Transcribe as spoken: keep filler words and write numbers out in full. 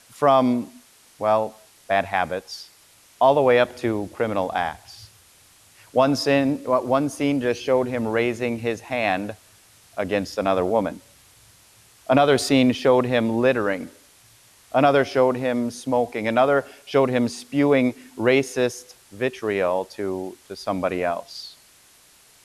from, well, bad habits, all the way up to criminal acts. One, sin, one scene just showed him raising his hand against another woman. Another scene showed him littering. Another showed him smoking. Another showed him spewing racist vitriol to, to somebody else.